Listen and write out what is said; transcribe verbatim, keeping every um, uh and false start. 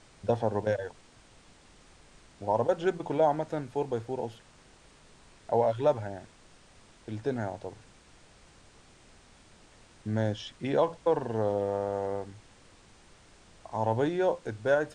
دفع الرباعي. وعربيات جيب كلها عامة اربعة باي اربعة أصلا، أو أغلبها يعني، تلتينها يعتبر. ماشي، إيه أكتر آه، عربية اتباعت